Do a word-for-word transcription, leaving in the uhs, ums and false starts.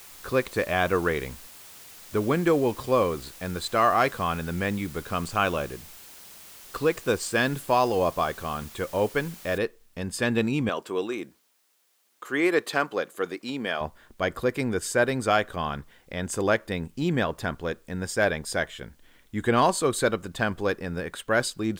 Click to add a rating. The window will close and the star icon in the menu becomes highlighted. Click the Send Follow-up icon to open, edit, and send an email to a lead. Create a template for the email by clicking the Settings icon and selecting Email Template in the Settings section. You can also set up the template in the Express Leads